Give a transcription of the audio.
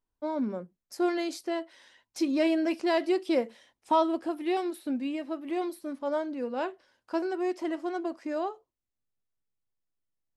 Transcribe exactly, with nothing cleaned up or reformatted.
Tamam mı? Sonra işte t- yayındakiler diyor ki fal bakabiliyor musun? Büyü yapabiliyor musun falan diyorlar. Kadın da böyle telefona bakıyor.